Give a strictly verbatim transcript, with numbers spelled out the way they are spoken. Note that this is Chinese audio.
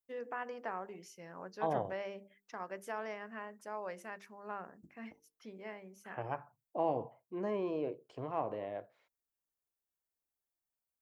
去巴厘岛旅行，我就准哦。备找个教练，让他教我一下冲浪，看体验一下。啊？哦，那挺好的诶。